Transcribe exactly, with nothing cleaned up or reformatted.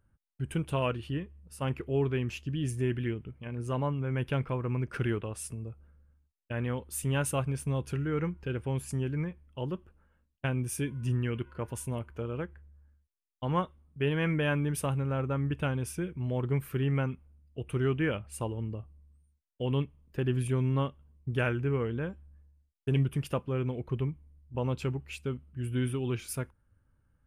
bütün tarihi sanki oradaymış gibi izleyebiliyordu. Yani zaman ve mekan kavramını kırıyordu aslında. Yani o sinyal sahnesini hatırlıyorum. Telefon sinyalini alıp kendisi dinliyorduk kafasına aktararak. Ama benim en beğendiğim sahnelerden bir tanesi Morgan Freeman oturuyordu ya salonda. Onun televizyonuna geldi böyle. Senin bütün kitaplarını okudum. Bana çabuk işte yüzde yüze ulaşırsak